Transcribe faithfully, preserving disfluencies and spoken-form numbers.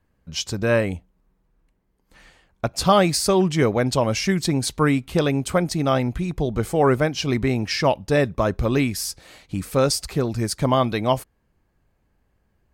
today. A Thai soldier went on a shooting spree, killing twenty-nine people before eventually being shot dead by police. He first killed his commanding officer